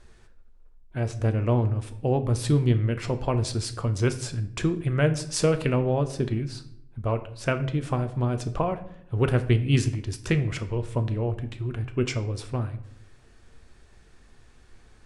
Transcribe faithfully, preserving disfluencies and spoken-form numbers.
as that alone of all Barsoomian metropolises consists in two immense circular walled cities, about seventy-five miles apart, and would have been easily distinguishable from the altitude at which I was flying.